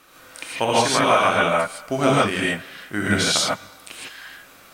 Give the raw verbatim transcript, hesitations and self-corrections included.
olla sillä lähellä, puheltiin yhdessä.